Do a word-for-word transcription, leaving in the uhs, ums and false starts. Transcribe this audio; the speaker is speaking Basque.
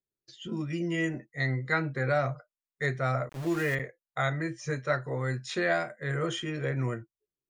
Zuginen enkantera eta gure ametsetako etxea erosi genuen.